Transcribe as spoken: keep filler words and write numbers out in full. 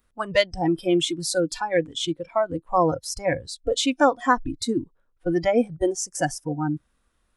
When bedtime came, she was so tired that she could hardly crawl upstairs, but she felt happy, too, for the day had been a successful one.